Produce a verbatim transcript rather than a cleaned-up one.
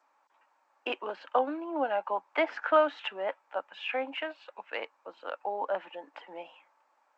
It was only when I got this close to it that the strangeness of it was all evident to me.